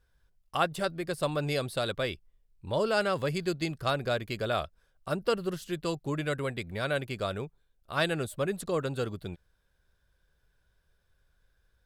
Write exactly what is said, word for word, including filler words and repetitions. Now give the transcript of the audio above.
ఆధ్యాత్మిక సంబంధి అంశాలపై మౌలానా వహీదుద్దీన్ ఖాన్ గారికి గల అంతర్దృష్టితో కూడినటువంటి జ్ఞానానికి గాను ఆయనను స్మరించుకోవడం జరుగుతుంది.